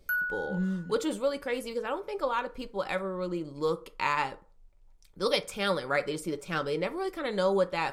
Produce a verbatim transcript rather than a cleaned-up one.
mm. which was really crazy because I don't think a lot of people ever really look at they look at talent, right? They just see the talent, but they never really kind of know what that